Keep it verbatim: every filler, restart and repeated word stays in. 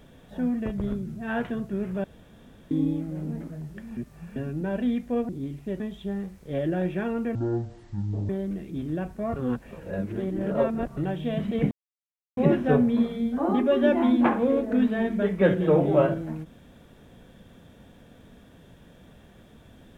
Sous le lit, à ton tour va. Le mari pauvre, il fait un chien, et la jambe de il la porte, et le dame on achète des beaux amis, des beaux amis, beaux cousins,